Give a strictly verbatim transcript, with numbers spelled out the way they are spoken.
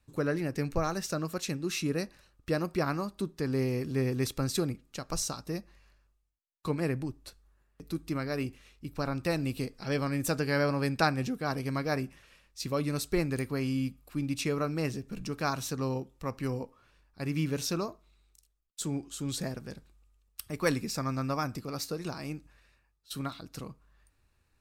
quella linea temporale stanno facendo uscire piano piano tutte le, le, le espansioni già passate come reboot. Tutti magari i quarantenni che avevano iniziato, che avevano venti anni a giocare, che magari si vogliono spendere quei quindici euro al mese per giocarselo, proprio a riviverselo su, su un server, e quelli che stanno andando avanti con la storyline su un altro.